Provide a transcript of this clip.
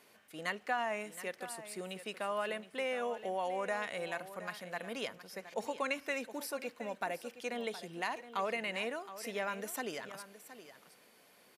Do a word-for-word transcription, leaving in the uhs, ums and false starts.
final CAE, ¿cierto? El subsidio unificado al empleo o ahora eh, la reforma a Gendarmería. Entonces, ojo con este discurso que es como ¿para qué quieren legislar ahora en enero si ya van de salida? ¿No?